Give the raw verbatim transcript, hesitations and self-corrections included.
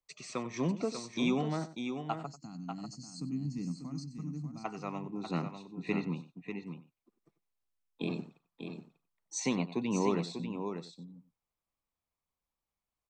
que são juntas, que são juntas e uma, e uma afastada, né? Essas sobreviveram, fora as que foram derrubadas ao longo dos anos, infelizmente, infelizmente. E, e sim, é tudo em ouro, é tudo em ouro, assim.